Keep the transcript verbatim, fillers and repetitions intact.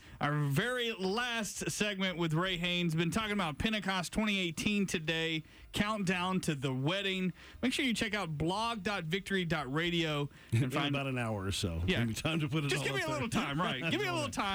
Our very last segment with Ray Haynes. Been talking about Pentecost twenty eighteen today. Countdown to the wedding. Make sure you check out blog dot victory dot radio. And find about an hour or so. Yeah. Time to put it Just all give me a little time, right. Give me a little time.